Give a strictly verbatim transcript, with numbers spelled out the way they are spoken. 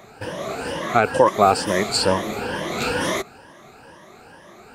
I had pork last night, so